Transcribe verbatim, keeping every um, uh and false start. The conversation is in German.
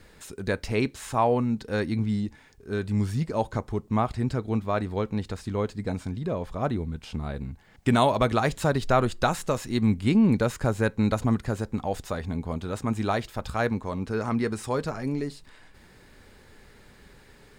der Tape-Sound äh, irgendwie äh, die Musik auch kaputt macht. Hintergrund war, die wollten nicht, dass die Leute die ganzen Lieder auf Radio mitschneiden. Genau, aber gleichzeitig dadurch, dass das eben ging, dass Kassetten, dass man mit Kassetten aufzeichnen konnte, dass man sie leicht vertreiben konnte, haben die ja bis heute eigentlich